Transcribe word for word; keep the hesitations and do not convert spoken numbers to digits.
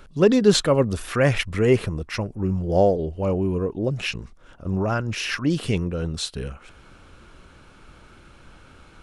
Liddy discovered the fresh break in the trunk room wall while we were at luncheon and ran shrieking down the stairs.